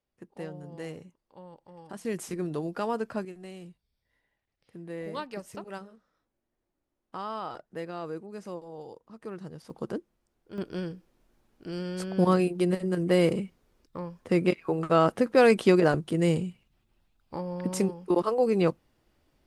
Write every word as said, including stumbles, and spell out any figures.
어, 그때였는데 어, 어. 사실 지금 너무 까마득하긴 해. 근데 그 공학이었어? 친구랑 아, 내가 외국에서 학교를 다녔었거든? 응, 응. 그래서 음, 공항이긴 했는데 어, 되게 뭔가 특별하게 기억에 남긴 해. 그 어, 친구도 한국인이었고